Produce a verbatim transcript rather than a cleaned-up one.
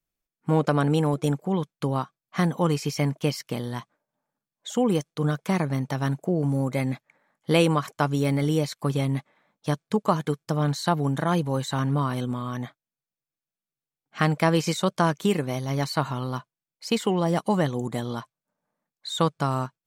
Muutaman minuutin kuluttua hän olisi sen keskellä, suljettuna kärventävän kuumuuden, leimahtavien lieskojen ja tukahduttavan savun raivoisaan maailmaan. Hän kävisi sotaa kirveellä ja sahalla, sisulla ja oveluudella, sotaa,